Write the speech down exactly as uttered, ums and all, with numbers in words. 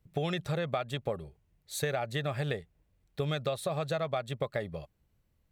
ପୁଣି ଥରେ ବାଜି ପଡ଼ୁ, ସେ ରାଜି ନ ହେଲେ, ତୁମେ ଦଶ ହଜାର ବାଜି ପକାଇବ ।